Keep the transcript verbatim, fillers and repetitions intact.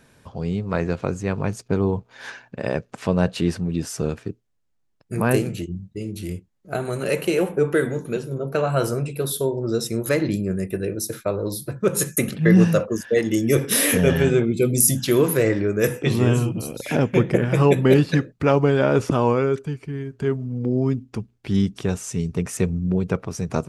ruim, mas eu fazia mais pelo é, fanatismo de surf. Mas, Entendi, entendi. Ah, mano, é que eu, eu pergunto mesmo não pela razão de que eu sou, vamos dizer assim, um velhinho, né? Que daí você fala, os- você tem que perguntar para os velhinhos. Eu, por é, exemplo, já me senti o velho, né? Jesus. não, é porque realmente pra melhorar essa hora tem que ter muito pique, assim, tem que ser muito aposentado.